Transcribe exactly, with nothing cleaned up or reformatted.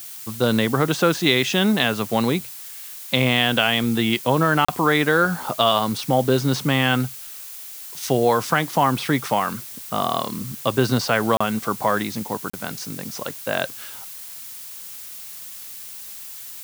the neighborhood association as of one week. And I am the owner and operator, um, small businessman for Frank Farms Freak Farm, um, a business I run for parties and corporate events and things like that.